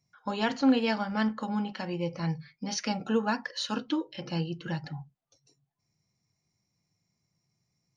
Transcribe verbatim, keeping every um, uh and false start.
Oihartzun gehiago eman komunikabideetan, nesken klubak sortu eta egituratu.